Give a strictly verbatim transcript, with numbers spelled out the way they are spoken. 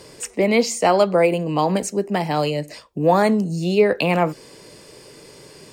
Finish celebrating Moments with Mahelia's one year anniversary.